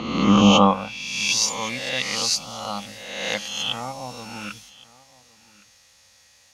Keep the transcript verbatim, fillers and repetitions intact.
różowe, przyzwoite i rozkładane, jak trawa do góry.